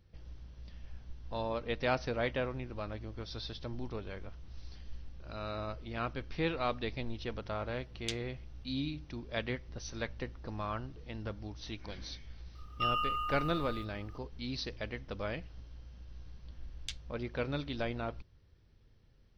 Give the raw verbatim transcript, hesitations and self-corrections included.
और एहतियात से राइट एरो नहीं दबाना क्योंकि उससे सिस्टम बूट हो जाएगा। यहाँ पे फिर आप देखें नीचे बता रहा है कि E to edit the selected command in the boot sequence। यहाँ पे कर्नल वाली लाइन को E से एडिट दबाएं और ये कर्नल की लाइन आप